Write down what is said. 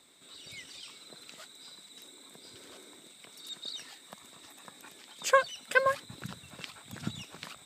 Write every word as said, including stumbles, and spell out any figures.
Trot, come on.